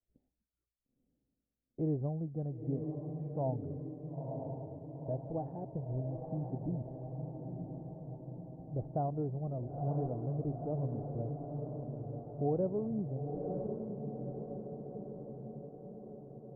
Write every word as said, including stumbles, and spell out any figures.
it is only going to get stronger. That's what happens when you feed the beast. The founders want a, wanted a limited government, but for whatever reason,